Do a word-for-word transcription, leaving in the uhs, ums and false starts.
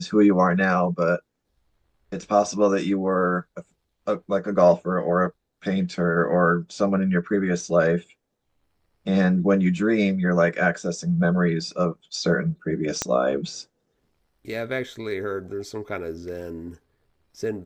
who you are now, but it's possible that you were a, a, like a golfer or a painter or someone in your previous life. And when you dream, you're like accessing memories of certain previous lives. Yeah, I've actually heard there's some kind of Zen Zen